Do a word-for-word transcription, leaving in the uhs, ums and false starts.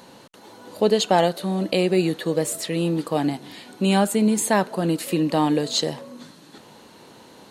خودش براتون عیب یوتیوب استریم میکنه. نیازی نیست صبر کنید فیلم دانلود شه.